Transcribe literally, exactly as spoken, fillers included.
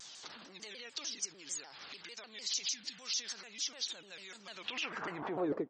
Доверять тоже нельзя. И при этом, если чуть больше их чувствуешь, наверное, тоже как-то не приводит